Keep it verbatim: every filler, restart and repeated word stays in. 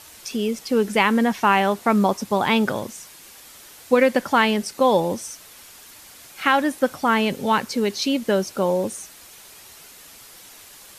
to examine a file from multiple angles. What are the client's goals? How does the client want to achieve those goals?